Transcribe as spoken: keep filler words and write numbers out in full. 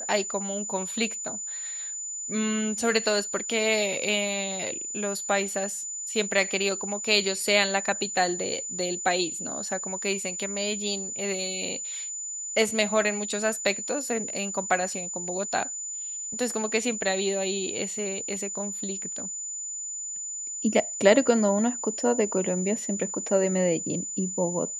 hay como un conflicto. Mm, sobre todo es porque eh, los paisas siempre han querido como que ellos sean la capital de, del país, ¿no? O sea, como que dicen que Medellín eh, es mejor en muchos aspectos en, en comparación con Bogotá. Entonces, como que siempre ha habido ahí ese, ese conflicto. Y cla- claro, cuando uno escucha de Colombia, siempre escucha de Medellín y Bogotá.